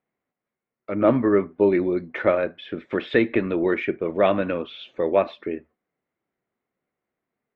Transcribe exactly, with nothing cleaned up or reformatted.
A number of Bullywug tribes have forsaken the worship of Ramenos for Wastri.